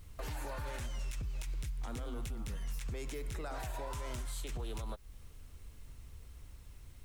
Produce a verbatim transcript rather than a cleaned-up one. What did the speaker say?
for me. I'm not looking best. Make it clap for me. Shit, boy, your mama.